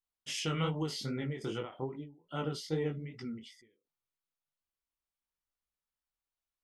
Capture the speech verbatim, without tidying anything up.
Ccama n wass-nni mi tejreḥ ul-iw ar ass-aya mi d-mmektiɣ.